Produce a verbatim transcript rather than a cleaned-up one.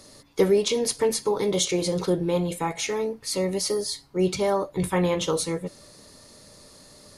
The region's principal industries include manufacturing, services, retail, and financial services.